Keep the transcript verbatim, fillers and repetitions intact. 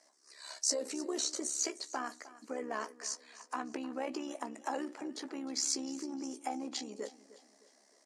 So if you wish to sit back, relax, and be ready and open to be receiving the energy that